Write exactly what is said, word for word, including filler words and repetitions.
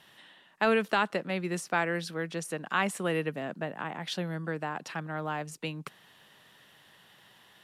I would have thought that maybe the spiders were just an isolated event, but I actually remember that time in our lives being